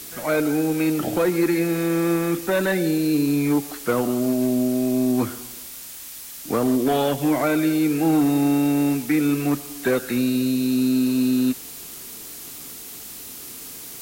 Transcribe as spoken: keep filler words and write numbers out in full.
فعلوا من خير فلن يكفروه والله عليم بالمتقين.